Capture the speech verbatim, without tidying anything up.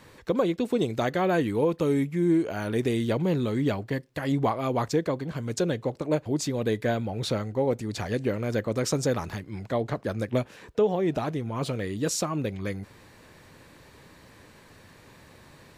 咁啊，亦都歡迎大家咧，如果對於誒你哋有咩旅遊嘅計劃啊，或者究竟係咪真係覺得咧，好似我哋嘅網上嗰個調查一樣咧，就覺得新西蘭係唔夠吸引力啦，都可以打電話上嚟一三零零。